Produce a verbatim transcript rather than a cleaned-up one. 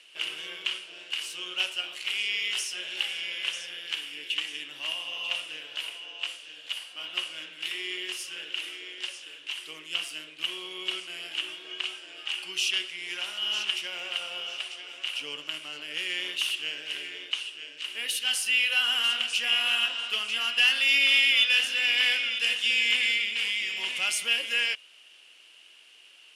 صورتم خیسه یکی این حاله منو بنویسه دنیا زندونه گوشه گیرم کرد جرم من عشقه عشق اسیرم کرد دنیا دلیل زندگیمو پس بده